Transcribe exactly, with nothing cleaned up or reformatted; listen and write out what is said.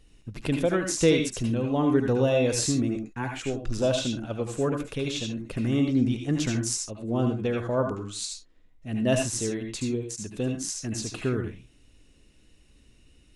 The Confederate States can no longer delay assuming actual possession of a fortification commanding the entrance of one of their harbors and necessary to its defense and security.